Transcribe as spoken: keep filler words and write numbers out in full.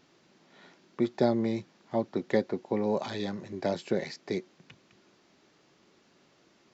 please tell me how to get to Kolam Ayer Industrial Estate